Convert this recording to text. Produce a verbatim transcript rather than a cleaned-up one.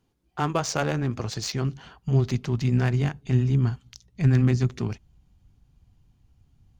Ambas salen en procesión multitudinaria en Lima, en el mes de octubre.